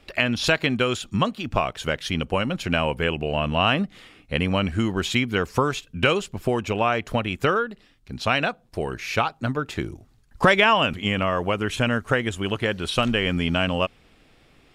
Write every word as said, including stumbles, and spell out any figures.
and second dose monkeypox vaccine appointments are now available online. Anyone who received their first dose before July twenty-third can sign up for shot number two. Craig Allen in our Weather Center. Craig, as we look ahead to Sunday in the nine eleven